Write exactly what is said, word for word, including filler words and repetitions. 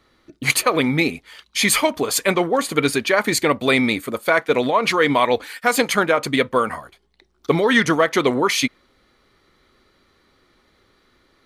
You're telling me she's hopeless, and the worst of it is that Jaffe's going to blame me for the fact that a lingerie model hasn't turned out to be a Bernhard. The more you direct her, the worse she...